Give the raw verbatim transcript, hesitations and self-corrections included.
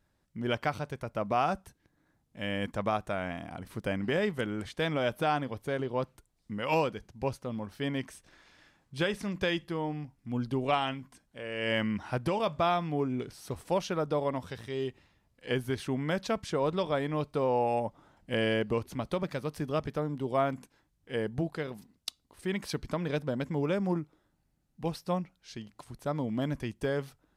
מלקחת את הטבעת, טבעת האליפות ה-אן בי איי, ולשתיהן לא יצא, אני רוצה לראות מאוד את בוסטון מול פיניקס, ג'ייסון טייטום מול דורנט, הדור הבא מול סופו של הדור הנוכחי, איזשהו מצ'אפ שעוד לא ראינו אותו בעוצמתו בכזאת סדרה, פתאום עם דורנט, בוקר, פיניקס שפתאום נראית באמת מעולה מול בוסטון, שהיא קבוצה מאומנת היטב,